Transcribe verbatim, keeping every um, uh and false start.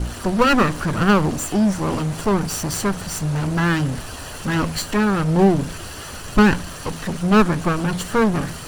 The weather could always easily influence the surface of my mind, my external mood, but it could never go much further.